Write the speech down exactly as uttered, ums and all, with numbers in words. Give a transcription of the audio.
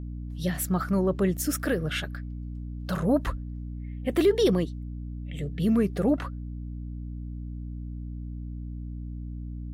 Я смахнула пыльцу с крылышек. Труп? Это любимый. Любимый труп?